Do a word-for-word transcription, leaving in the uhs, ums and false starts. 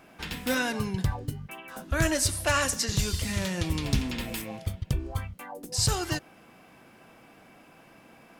Run! Run as fast as you can! So that